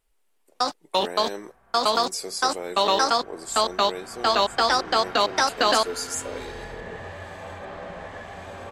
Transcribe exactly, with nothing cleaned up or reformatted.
Graham Cancer Survival was a fundraiser for the American Cancer Society.